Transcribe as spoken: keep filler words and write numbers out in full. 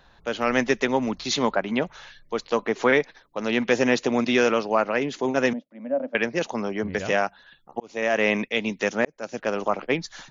personalmente tengo muchísimo cariño, puesto que fue, cuando yo empecé en este mundillo de los Wargames, fue una de mis primeras referencias cuando yo empecé Mira. a bucear en, en internet acerca de los Wargames.